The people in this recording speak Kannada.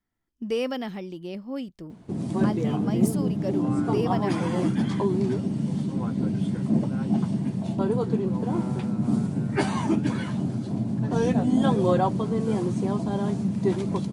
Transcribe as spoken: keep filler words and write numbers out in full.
ದೇವನಹಳ್ಳಿಗೆ ಹೋಯಿತು. ಅಲ್ಲಿ ಮೈಸೂರಿಗರು ದೇವನಹಳ್ಳಿಯ